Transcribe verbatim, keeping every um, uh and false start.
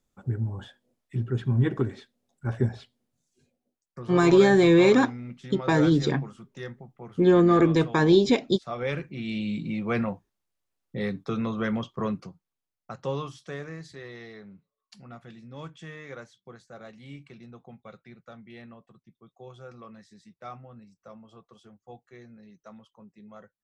Nos vemos el próximo miércoles. Gracias. María de Vera y Padilla. Por su tiempo, por su Leonor de Padilla y saber y, y bueno, eh, entonces nos vemos pronto. A todos ustedes, eh, una feliz noche, gracias por estar allí, qué lindo compartir también otro tipo de cosas, lo necesitamos, necesitamos otros enfoques, necesitamos continuar